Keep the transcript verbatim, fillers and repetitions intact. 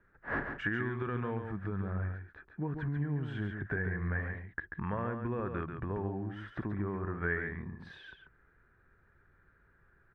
Children of the night, what music they make. My blood blows through your veins.